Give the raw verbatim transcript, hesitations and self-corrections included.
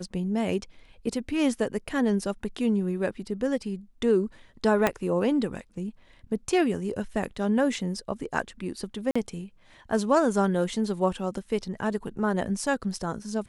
has been made, it appears that the canons of pecuniary reputability do, directly or indirectly, materially affect our notions of the attributes of divinity, as well as our notions of what are the fit and adequate manner and circumstances of